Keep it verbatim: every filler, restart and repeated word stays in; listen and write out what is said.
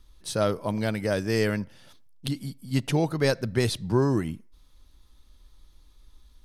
So I'm going to go there. And you, you talk about the best brewery.